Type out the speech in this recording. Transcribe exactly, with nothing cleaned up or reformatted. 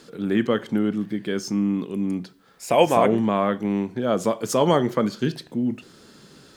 Leberknödel gegessen und Saumagen. Saumagen. Ja, Sa- Saumagen fand ich richtig gut.